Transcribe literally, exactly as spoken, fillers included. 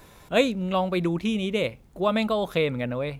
เอ้ยมึงลองไปดูที่นี้เด็กกูว่าแม่งก็โอเคเหมือนกันนะเว้ย